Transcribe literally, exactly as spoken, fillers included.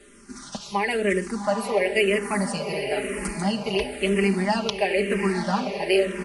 மாணவர்களுக்கு பரிசு வழங்க ஏற்பாடு செய்திருந்தார். மைத்திலி எங்களை விழாவுக்கு அழைத்த பொழுதுதான் அதே